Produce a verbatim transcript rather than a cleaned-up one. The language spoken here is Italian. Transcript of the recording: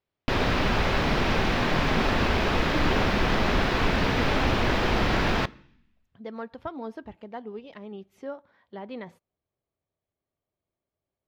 Ed è molto famoso perché da lui ha inizio la dinastia